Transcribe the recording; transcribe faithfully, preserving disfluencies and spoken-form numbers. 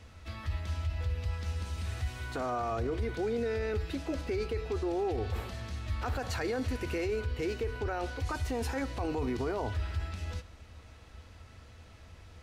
자, 여기 보이는 피콕 데이게코도 아까 자이언트 데이, 데이게코랑 똑같은 사육 방법이고요.